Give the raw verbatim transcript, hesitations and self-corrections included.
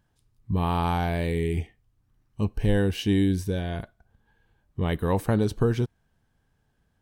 my a pair of shoes that my girlfriend has purchased.